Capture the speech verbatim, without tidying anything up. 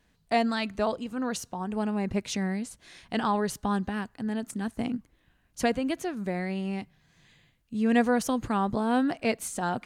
And like, they'll even respond to one of my pictures and I'll respond back and then it's nothing. So I think it's a very universal problem. It sucks.